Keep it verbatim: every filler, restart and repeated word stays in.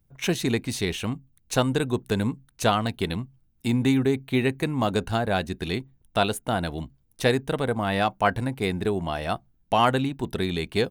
തക്ഷശിലയ്ക്ക് ശേഷം, ചന്ദ്രഗുപ്തനും ചാണക്യനും ഇന്ത്യയുടെ കിഴക്കൻ മഗധ രാജ്യത്തിലെ തലസ്ഥാനവും ചരിത്രപരമായ പഠനകേന്ദ്രവുമായ പാടലീപുത്രയിലേക്ക്